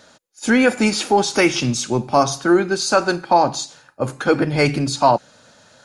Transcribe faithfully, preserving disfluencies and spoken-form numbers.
Three of these four stations will pass through the southern parts of Copenhagen's harbour.